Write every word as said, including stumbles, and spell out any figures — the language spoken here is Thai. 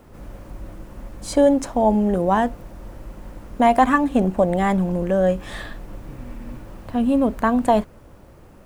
ชื่นชมหรือว่าแม้กระทั่งเห็นผลงานของหนูเลยทั้งที่หนูตั้งใจ